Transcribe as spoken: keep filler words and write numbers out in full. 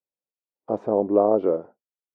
assemblage